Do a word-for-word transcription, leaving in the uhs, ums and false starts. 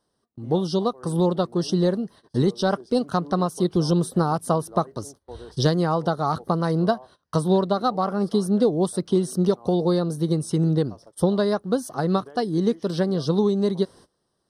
Бұл жылы Қызылорда көшелерін лед жарықпен қамтамасыз ету жұмысына атсалыспақпыз. Және алдағы ақпан айында Қызылордаға барған кезінде осы келісімге қол қоямыз деген сенімдемін. Сондай-ақ біз аймақта электр және жылу энергия